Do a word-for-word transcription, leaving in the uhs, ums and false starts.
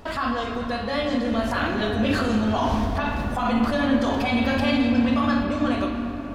ทำเลยกูจะได้เงินคืนมาสามเดือนกูไม่คืนมึงหรอกถ้าความเป็นเพื่อนมันจบแค่นี้ก็แค่นี้มึงไม่ต้องมายุ่งอะไรกับ